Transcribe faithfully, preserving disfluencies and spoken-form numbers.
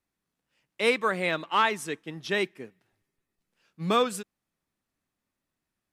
Abraham, Isaac, and Jacob. Moses